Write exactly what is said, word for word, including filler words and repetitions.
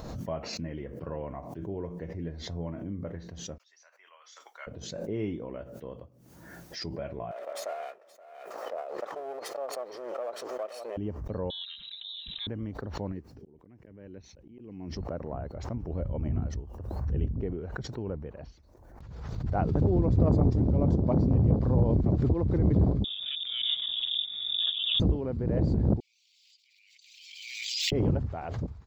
Buds neljä Pro-nappikuulokkeet hiljaisessa huoneympäristössä sisätiloissa, kun käytössä ei ole tuota superlaajaa sääntä. Täältä kuulostaa Samsung Galaxy Buds neljä Pro. Mikrofonit ulkona kävellessä ilman superlaajakaistan puheominaisuutta, eli kevyehkössä tuulen vedessä. Tältä kuulostaa Samsung Galaxy Buds neljä Pro nappikuulokkeiden mikrofonit tuulen vedessä. Ei ole päällä.